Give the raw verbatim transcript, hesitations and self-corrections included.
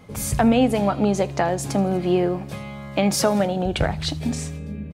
It's amazing what music does to move you in so many new directions.